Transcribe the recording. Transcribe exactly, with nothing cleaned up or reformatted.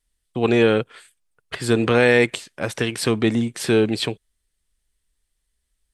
Tourné euh, Prison Break, Astérix et Obélix, euh, Mission